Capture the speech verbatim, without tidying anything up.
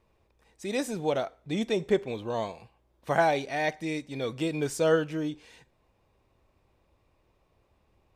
See, this is what I, do you think Pippen was wrong for how he acted, you know, getting the surgery?